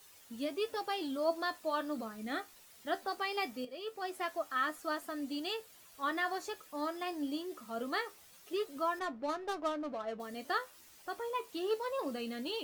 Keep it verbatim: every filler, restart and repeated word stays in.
यदि तपाईँ लोभमा पर्नु भएन र तपाईँलाई धेरै पैसाको आश्वासन दिने अनावश्यक अनलाइन लिङ्कहरूमा क्लिक गर्न बन्द गर्नुभयो भने त तपाईँलाई केही पनि हुँदैन नि।